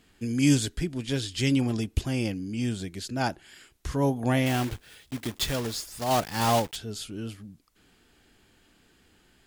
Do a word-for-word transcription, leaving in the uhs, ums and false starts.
music. People just genuinely playing music. It's not programmed. You could tell it's thought out. It's, it's